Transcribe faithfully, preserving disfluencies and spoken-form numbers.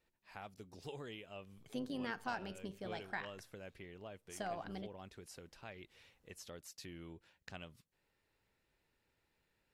have the glory of thinking what, that thought uh, makes me feel like crap. It was for that period of life, but so because I'm you gonna... hold on to it so tight, it starts to kind of